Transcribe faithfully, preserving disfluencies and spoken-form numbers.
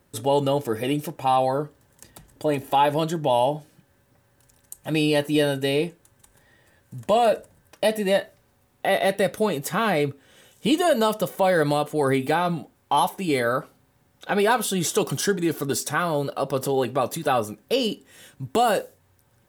was well known for hitting for power, playing five hundred ball. I mean, at the end of the day. But at the at that point in time, he did enough to fire him up where he got him off the air. I mean, obviously, he still contributed for this town up until like about two thousand eight, but